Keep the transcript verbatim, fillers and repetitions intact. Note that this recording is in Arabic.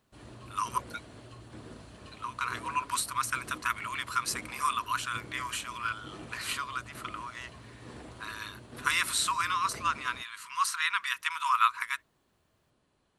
اللي هو كان اللي هو كان هيقول له البوست مثلا انت بتعمله لي بخمسة جنيه ولا بعشرة جنيه والشغله الشغله دي. فاللي هو ايه آه هي في السوق هنا اصلا يعني في مصر هنا بيعتمدوا على الحاجات